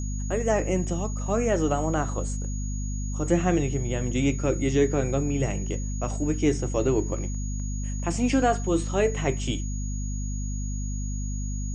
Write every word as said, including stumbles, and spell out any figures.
ولی در انتها کاری از آدما نخواسته. خاطر همینه که میگم اینجا یه, کار... یه جای کار انگار میلنگه و خوبه که استفاده بکنیم. پس این شد از پست های تکی.